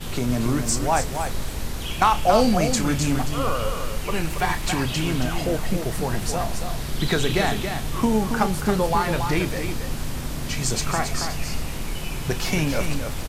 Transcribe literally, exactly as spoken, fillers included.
King and Ruth's life, not only to redeem her, but in fact to redeem the whole people for himself. Because again, who comes through the line of David? Jesus Christ, the King of